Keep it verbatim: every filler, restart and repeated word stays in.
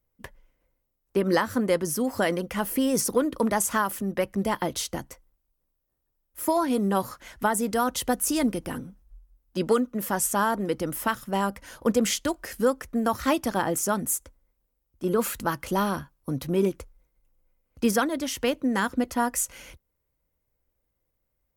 dem Lachen der Besucher in den Cafés rund um das Hafenbecken der Altstadt. Vorhin noch war sie dort spazieren gegangen. Die bunten Fassaden mit dem Fachwerk und dem Stuck wirkten noch heiterer als sonst. Die Luft war klar und mild. Die Sonne des späten Nachmittags,